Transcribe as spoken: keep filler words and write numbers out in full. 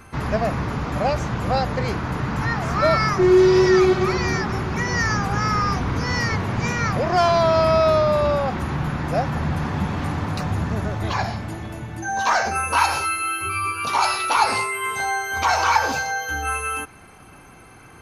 Давай. Раз, два, три. Стоп. Ура! Да?